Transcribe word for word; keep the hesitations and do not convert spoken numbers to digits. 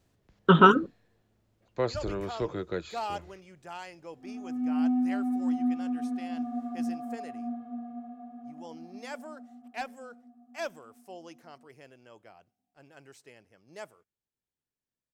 Ага. Пастора высокое качество.